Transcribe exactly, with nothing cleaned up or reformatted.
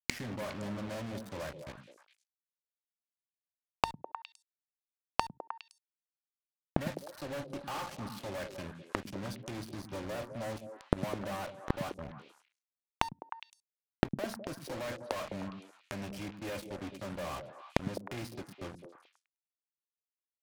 button in the menu selection. Next, select the Options selection, which in this case is the leftmost one-dot button. Press the Select button and the G P S will be turned off. In this case, it's the